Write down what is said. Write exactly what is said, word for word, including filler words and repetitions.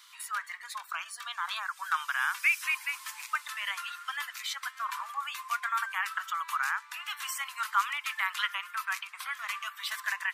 Fish வச்சிருக்கு. So ஃப்ரைஸுமே நிறைய இருக்கும்னு நம்புறேன். வெயிட் வெயிட் வெயிட் ஸ்கிப் பண்ணிட்டு போயிடாங்க. இப்போ தான் இந்த ஃபிஷ்ஷை பற்றின ஒரு ரொம்பவே இம்பார்ட்டன்டான கேரக்டர் சொல்ல போகிறேன். இந்த ஃபிஷ்ஷை நீங்கள் ஒரு கம்யூனிட்டி டேங்க்ல ten to twenty different variety of fishes கிடக்கிற